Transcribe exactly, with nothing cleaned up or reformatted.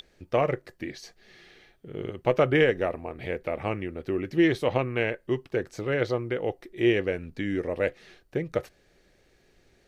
Antarktis. Pata Degerman heter han ju naturligtvis, och han är upptäcktsresande och äventyrare. Tänk att